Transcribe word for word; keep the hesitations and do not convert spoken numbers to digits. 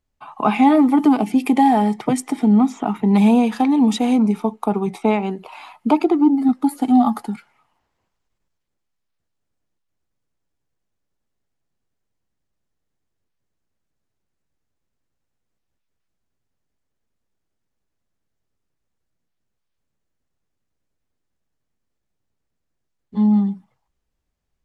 واحيانا برضه بيبقى فيه كده تويست في النص او في النهاية يخلي المشاهد يفكر ويتفاعل. ده كده بيدي للقصة قيمة اكتر. امم